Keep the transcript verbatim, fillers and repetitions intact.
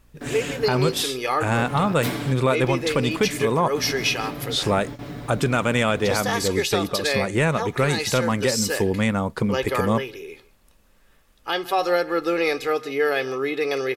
How much uh, are they? And he was like, Maybe they want twenty quid for the lot. It's like, I didn't have any idea Just how many there would be, but I was like, yeah, that'd be great. If you don't mind getting them for me, and I'll come and like pick them up. Lady. I'm Father Edward Looney, and throughout the year I'm reading and